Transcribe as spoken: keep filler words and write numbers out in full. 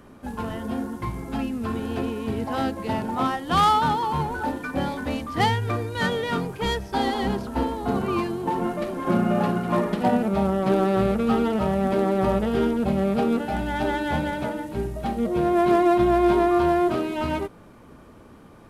When we meet again, my love, there'll be ten million kisses for you.